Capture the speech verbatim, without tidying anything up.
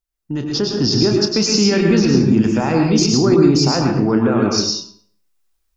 Nettat tezga tettqissi argaz deg lefɛayel-is d wayen yesɛa deg wallaɣ-is.